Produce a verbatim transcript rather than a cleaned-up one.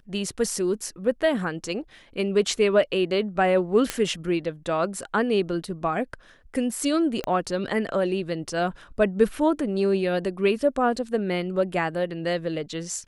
these pursuits with their hunting, in which they were aided by a wolfish breed of dogs unable to bark, consumed the autumn and early winter, but before the new year the greater part of the men were gathered in their villages.